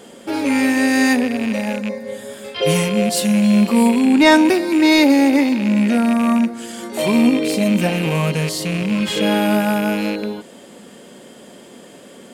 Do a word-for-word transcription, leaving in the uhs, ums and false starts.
月亮，年轻姑娘的面容浮现在我的心上。